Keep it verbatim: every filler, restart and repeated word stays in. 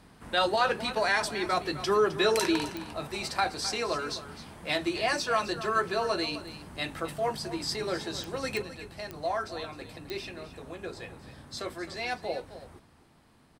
Now, a lot of people ask me about the durability of these types of sealers, and the answer on the durability and performance of these sealers is really going to depend largely on the condition of the windows in. So, for example,